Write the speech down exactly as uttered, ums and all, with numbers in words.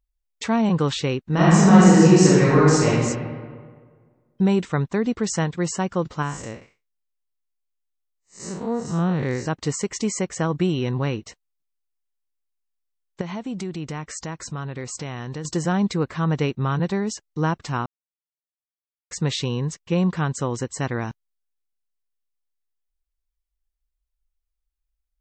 Triangle shape maximizes use of your workspace. Made from thirty percent recycled plastic. Up to sixty-six kilograms in weight. The heavy-duty D A X Stax monitor stand is designed to accommodate monitors, laptops, machines, game consoles, et cetera.